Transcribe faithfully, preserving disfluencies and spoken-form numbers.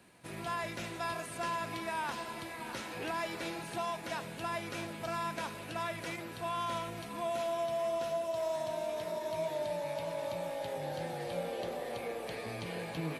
Live in Varsavia, live in Sofia, live in Praga, live in Bangkok.